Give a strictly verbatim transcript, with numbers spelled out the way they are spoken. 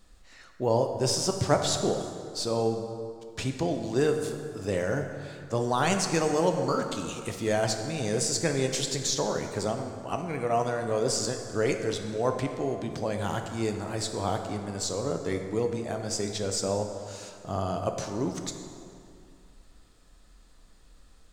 Well, this is a prep school, so people live there. The lines get a little murky, if you ask me. This is going to be an interesting story because I'm I'm going to go down there and go, this isn't great. There's more people who will be playing hockey in high school hockey in Minnesota. They will be M S H S L uh, approved